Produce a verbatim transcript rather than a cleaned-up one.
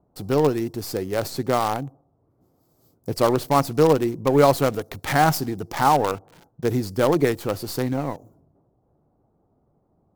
responsibility to say yes to God. It's our responsibility, but we also have the capacity, the power that he's delegated to us to say no.